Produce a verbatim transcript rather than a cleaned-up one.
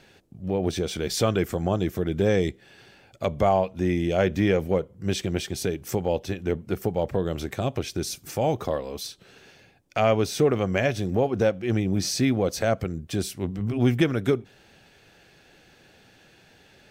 what was yesterday, Sunday for Monday for today, about the idea of what Michigan, Michigan State football team, their, their football programs accomplished this fall, Carlos. I was sort of imagining what would that be? I mean, we see what's happened. Just we've given a good